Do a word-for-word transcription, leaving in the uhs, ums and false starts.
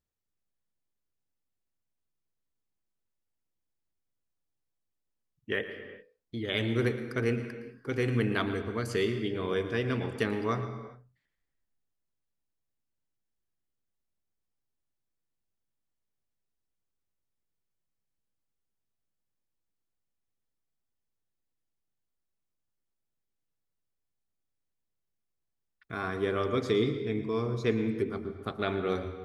Vậy vậy em có thể có thể có thể mình nằm được không bác sĩ, vì ngồi em thấy nó mỏi chân quá. À giờ rồi bác sĩ, em có xem trường hợp phạt nằm rồi.